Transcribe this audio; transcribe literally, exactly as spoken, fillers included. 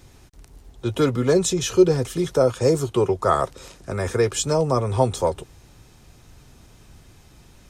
De turbulentie schudde het vliegtuig hevig door elkaar en hij greep snel naar een handvat.